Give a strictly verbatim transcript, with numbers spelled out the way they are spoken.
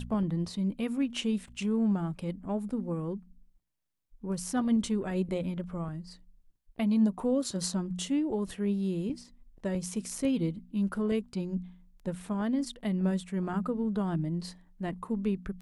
correspondents in every chief jewel market of the world were summoned to aid their enterprise, and in the course of some two or three years they succeeded in collecting the finest and most remarkable diamonds that could be prepared